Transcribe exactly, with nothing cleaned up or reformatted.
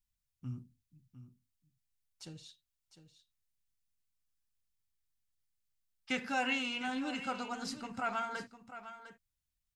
Mm, mm. Cioè, cioè, che carina, io mi ricordo quando si compravano le